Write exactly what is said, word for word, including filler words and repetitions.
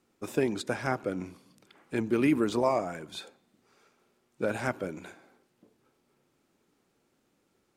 the things to happen in believers' lives that happen